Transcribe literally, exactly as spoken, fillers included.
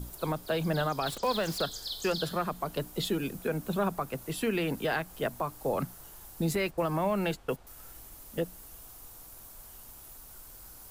ottamatta ihminen avaisi ovensa, työntäisi rahapaketti, syli, työntäisi rahapaketti syliin ja äkkiä pakoon. Niin se ei kuulemma onnistu. Et